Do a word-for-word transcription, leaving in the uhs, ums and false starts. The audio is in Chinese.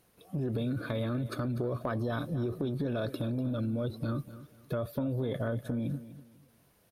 日本海洋船舶画家以绘制了田宫的模型的峰绘而知名。